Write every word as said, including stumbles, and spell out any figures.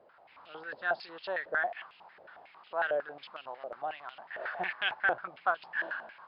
There's a chance you take, right? Glad I didn't spend a lot of money on it. But